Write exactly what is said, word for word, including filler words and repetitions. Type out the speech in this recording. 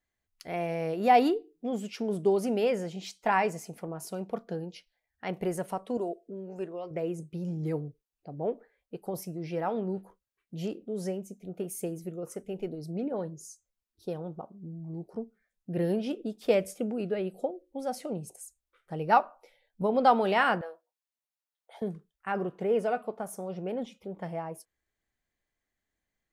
É, e aí, nos últimos doze meses, a gente traz essa informação importante, a empresa faturou um vírgula dez bilhão, tá bom? E conseguiu gerar um lucro de duzentos e trinta e seis vírgula setenta e dois milhões, que é um, um lucro grande e que é distribuído aí com os acionistas, tá legal? Vamos dar uma olhada? Agro três, olha a cotação hoje, menos de trinta reais.